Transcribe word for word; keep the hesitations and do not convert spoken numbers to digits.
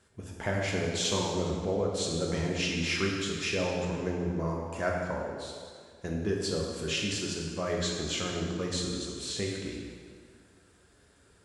with passionate song of the bullets and the banshee shrieks of shells or mingled mob catcalls, and bits of facetious advice concerning places of safety.